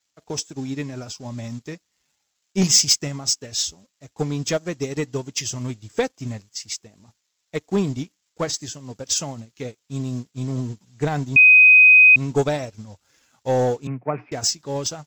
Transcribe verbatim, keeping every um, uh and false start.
a costruire nella sua mente il sistema stesso e comincia a vedere dove ci sono i difetti nel sistema. E quindi queste sono persone che in, in un grande in governo o in qualsiasi cosa